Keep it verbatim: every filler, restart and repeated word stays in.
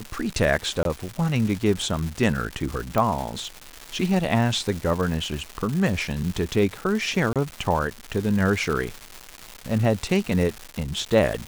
the pretext of wanting to give some dinner to her dolls, she had asked the governess's permission to take her share of tart to the nursery, and had taken it instead.